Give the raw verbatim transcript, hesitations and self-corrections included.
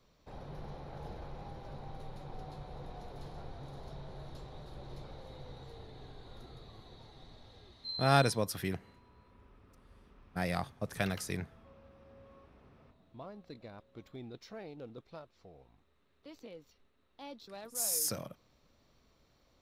Ah, das war zu viel. Naja, hat keiner gesehen. So.